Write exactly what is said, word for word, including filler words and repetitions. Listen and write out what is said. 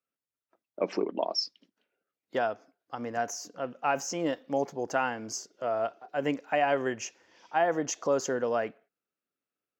of fluid loss. Yeah. I mean, that's, I've, I've seen it multiple times. Uh, I think I average, I average closer to like